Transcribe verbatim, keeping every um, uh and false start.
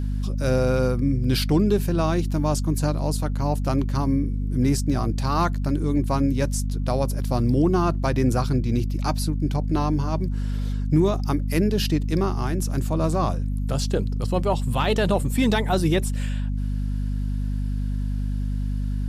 äh, eine Stunde vielleicht, dann war das Konzert ausverkauft, dann kam im nächsten Jahr ein Tag, dann irgendwann, jetzt dauert es etwa einen Monat bei den Sachen, die nicht die absoluten Top-Namen haben. Nur am Ende steht immer eins, ein voller Saal. Das stimmt. Das wollen wir auch weiterhin hoffen. Vielen Dank also jetzt